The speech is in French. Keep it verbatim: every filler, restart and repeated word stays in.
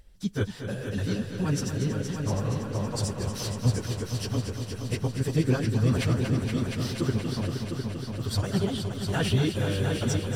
quitte euh, la ville pour aller s'installer dans, dans, dans son secteur. Donc, je pense que, et donc le fait est que là, je viendrai, machin, machin, machin, machin, tout que tout sans, tout que tout sans, tout sans rien. Là, j'ai, euh,